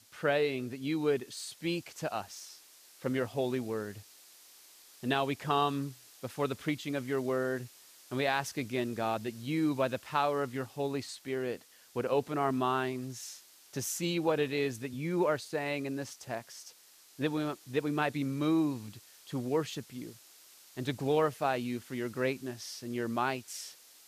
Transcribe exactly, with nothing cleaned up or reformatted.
praying that you would speak to us from your holy word. And now we come before the preaching of your word, and we ask again, God, that you, by the power of your Holy Spirit, would open our minds to see what it is that you are saying in this text, that we, that we might be moved to worship you and to glorify you for your greatness and your might